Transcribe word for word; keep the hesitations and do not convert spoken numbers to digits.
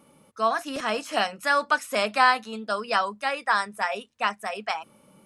嗰次喺長洲北社街見到有雞蛋仔格仔餅